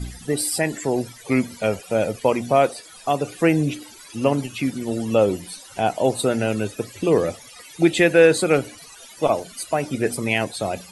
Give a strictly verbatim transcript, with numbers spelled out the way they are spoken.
This central group of, uh, of body parts are the fringed longitudinal lobes, uh, also known as the pleura, which are the sort of, well, spiky bits on the outside.